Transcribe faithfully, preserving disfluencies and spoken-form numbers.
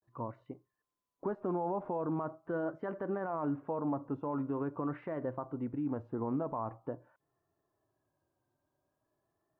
corsi. Questo nuovo format si alternerà al format solito che conoscete, fatto di prima e seconda parte,